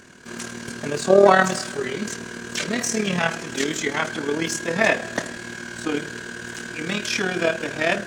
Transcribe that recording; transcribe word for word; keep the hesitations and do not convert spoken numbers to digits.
And this whole arm is free. The next thing you have to do is you have to release the head. So you make sure that the head